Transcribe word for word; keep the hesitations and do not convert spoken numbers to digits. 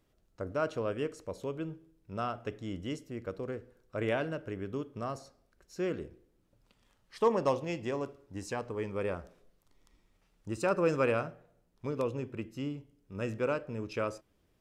Тогда человек способен на такие действия, которые реально приведут нас к цели. Что мы должны делать десятого января? десятого января мы должны прийти на избирательный участок